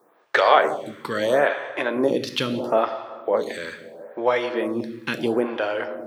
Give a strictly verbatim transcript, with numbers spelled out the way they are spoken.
guy. Grey hair. In a knitted jumper. White hair. Waving at your window.